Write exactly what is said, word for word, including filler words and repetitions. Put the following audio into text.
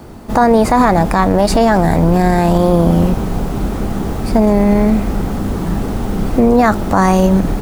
ตอนนี้สถานการณ์ไม่ใช่อย่างนั้นไงฉันฉันอยากไป